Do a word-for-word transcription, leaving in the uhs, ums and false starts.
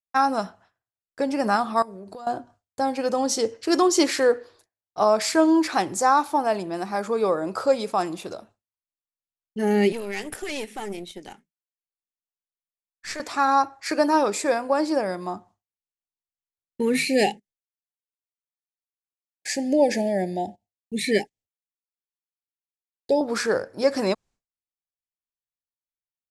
它呢跟这个男孩儿无关，但是这个东西，这个东西是呃生产家放在里面的，还是说有人刻意放进去的？呃，有人刻意放进去的。是他是跟他有血缘关系的人吗？不是，是陌生人吗？不是，都不是，也肯定